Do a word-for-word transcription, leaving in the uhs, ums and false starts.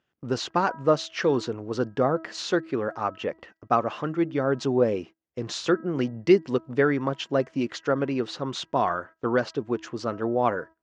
The spot thus chosen was a dark, circular object about a hundred yards away, and certainly did look very much like the extremity of some spar, the rest of which was under water.